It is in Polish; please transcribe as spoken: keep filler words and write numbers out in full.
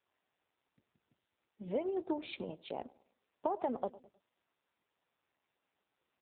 Wymiótł śmiecie. Potem od...